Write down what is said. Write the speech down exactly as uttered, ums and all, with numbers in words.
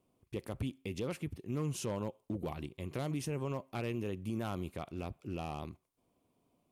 P H P e JavaScript non sono uguali, entrambi servono a rendere dinamica la, la